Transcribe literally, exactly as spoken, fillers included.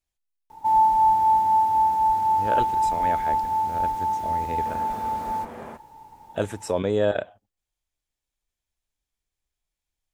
هي ألف وتسعمية وحاجة. ألف وتسعمية ايه بقى؟ ألف وتسعمية.